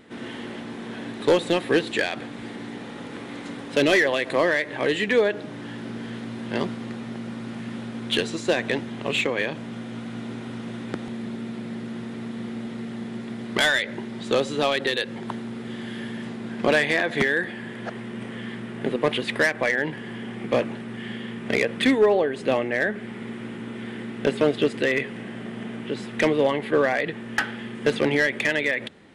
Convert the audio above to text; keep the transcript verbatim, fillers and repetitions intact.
Close enough for this job. So I know you're like, alright, how did you do it? Well, just a second, I'll show you. Alright, so this is how I did it. What I have here is a bunch of scrap iron, but I got two rollers down there. This one's just a, just comes along for the ride. This one here I kind of got